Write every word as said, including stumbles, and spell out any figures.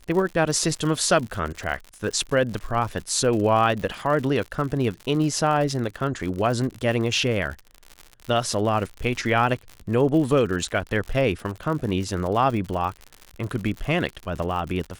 They worked out a system of subcontracts that spread the profits so wide that hardly a company of any size in the country wasn't getting a share. Thus, a lot of patriotic, noble voters got their pay from companies in the lobby block and could be panicked by the lobby at the